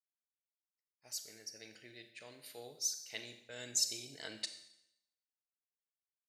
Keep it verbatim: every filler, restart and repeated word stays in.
Past winners have included John Force, Kenny Bernstein, and